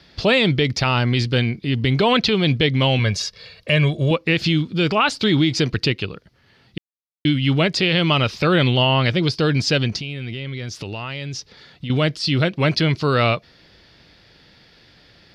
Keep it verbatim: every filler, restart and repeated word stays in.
playing big time. He's been you've been going to him in big moments. And if you the last three weeks in particular, you you went to him on a third and long. I think it was third and seventeen in the game against the Lions. You went you went to him for a